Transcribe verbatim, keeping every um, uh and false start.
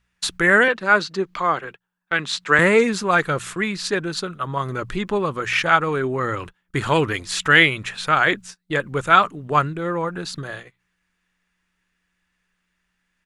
Spirit has departed, and strays like a free citizen among the people of a shadowy world, beholding strange sights, yet without wonder or dismay.